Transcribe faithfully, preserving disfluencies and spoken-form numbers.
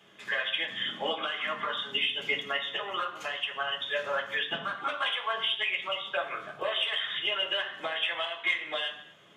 O məhkəmə prosesində işinə getmək istəmirlər, bu məhkəmənin içində gözləmək. Mən məhkəmənin işinə getmək istəmirlər. Lakin yenə də məhkəməyə verilməyən